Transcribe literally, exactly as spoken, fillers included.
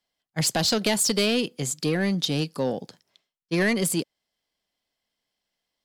Our special guest today is Darren J. Gold. Darren is the